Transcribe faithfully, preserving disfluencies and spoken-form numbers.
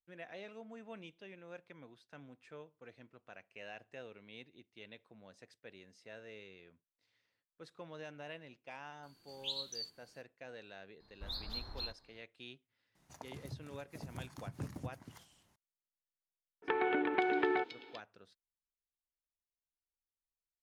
Mira, hay algo muy bonito y un lugar que me gusta mucho, por ejemplo, para quedarte a dormir y tiene como esa experiencia de, pues como de andar en el campo, de estar cerca de la, vi- de las vinícolas que hay aquí. Y hay- es un lugar que se llama el Cuatro Cuatros. Se llama Cuatro Cuatros.